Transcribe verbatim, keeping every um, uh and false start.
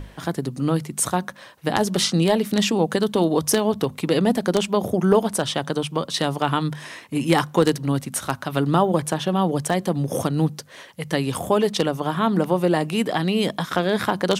לקחת את בנו את יצחק, ואז בשנייה לפני שהוא עוקד אותו, הוא עוצר אותו, כי באמת הקדוש ברוך הוא לא רצה שהקדוש ברוך, שאברהם יעקוד את בנו את יצחק, אבל מה הוא רצה שם? הוא רצה את המוכנות, את היכולת של אברהם לבוא ולהגיד, אני אחריך הקדוש